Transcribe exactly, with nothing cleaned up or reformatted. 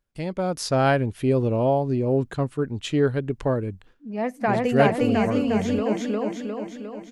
Camp outside and feel that all the old comfort and cheer had departed. We are starting, starting, starting, starting, slow, slow, slow, slow, slow.